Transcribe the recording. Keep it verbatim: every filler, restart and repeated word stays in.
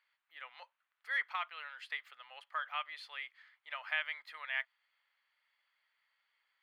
you know, mo- very popular in our state for the most part. Obviously, you know, having to enact